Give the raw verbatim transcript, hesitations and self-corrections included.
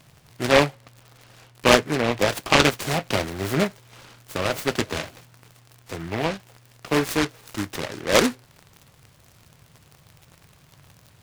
you know? But, you know, that's part of cat timing, isn't it? So let's look at that. In more closer detail. You ready?